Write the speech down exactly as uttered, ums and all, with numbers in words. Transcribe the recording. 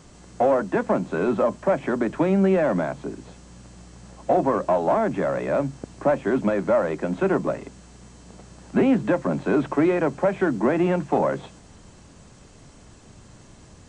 or differences of pressure between the air masses. Over a large area, pressures may vary considerably. These differences create a pressure gradient force